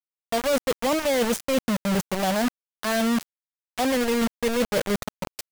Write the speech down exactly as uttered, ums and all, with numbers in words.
There was one way of escaping from this dilemma, and Emily deliberately talked